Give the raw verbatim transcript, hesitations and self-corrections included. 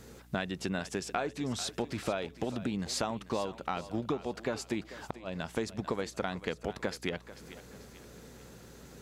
Nájdete nás cez iTunes, Spotify, Podbean, Soundcloud a Google Podcasty, ale aj na facebookovej stránke Podcastiak.